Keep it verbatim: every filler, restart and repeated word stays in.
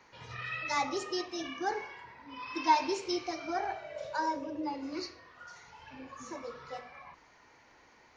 Gadis ditegur, gadis ditegur oleh bundanya sedikit.